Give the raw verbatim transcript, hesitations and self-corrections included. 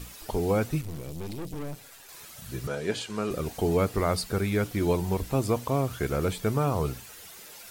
قواتهما من ليبيا، بما يشمل القوات العسكرية والمرتزقة، خلال اجتماع